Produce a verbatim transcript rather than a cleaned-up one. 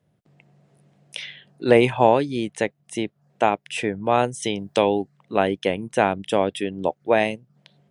你可以直接搭荃灣綫到荔景站再轉綠 van